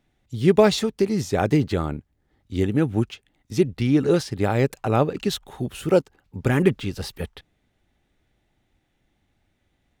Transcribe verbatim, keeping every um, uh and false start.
یہ باسیٛوو تیٚلہ زیادے جان ییٚلہ مےٚ وُچھ ز ڈیل ٲس رعایت علاوٕ أکس خوبصورت، برانڈڈ چیزس پیٹھ۔